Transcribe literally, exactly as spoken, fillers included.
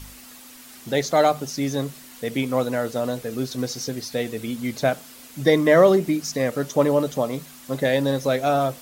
They start off the season, they beat Northern Arizona, they lose to Mississippi State, they beat U T E P. They narrowly beat Stanford, twenty-one to twenty. Okay, and then it's like, uh,